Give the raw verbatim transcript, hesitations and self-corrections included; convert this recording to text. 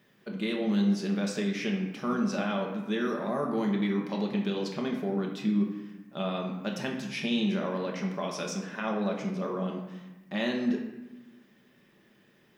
Gableman's investigation turns out there are going to be Republican bills coming forward to um, attempt to change our election process and how elections are run. And